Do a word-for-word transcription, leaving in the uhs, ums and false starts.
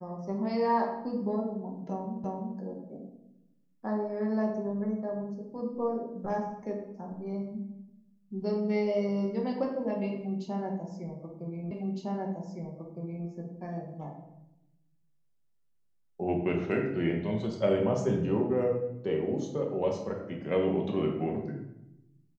Se juega fútbol un montón, ton, creo que a nivel Latinoamérica mucho fútbol, básquet también. Donde yo me encuentro también mucha natación, porque vivo mucha natación, porque vivo cerca del mar. Oh, perfecto. Y entonces, además del yoga, ¿te gusta o has practicado otro deporte?